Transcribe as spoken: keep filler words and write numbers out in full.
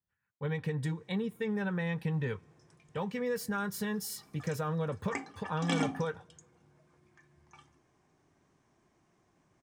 Women can do anything that a man can do. Don't give me this nonsense, because I'm going to put, I'm going to put,